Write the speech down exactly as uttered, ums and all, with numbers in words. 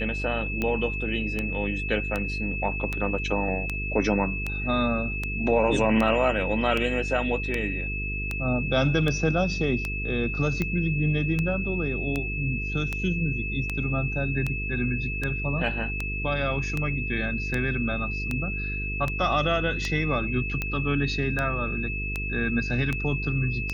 Mesela Lord of the Rings'in, o Yüzükler Efendisi'nin arka planda çalan o kocaman ha. borazanlar var ya, onlar beni mesela motive ediyor. Ha, ben de mesela şey e, klasik müzik dinlediğimden dolayı o sözsüz müzik, instrumental dedikleri müzikler falan bayağı hoşuma gidiyor, yani severim ben aslında. Hatta ara ara şey var, YouTube'da böyle şeyler var öyle e, mesela Harry Potter müzik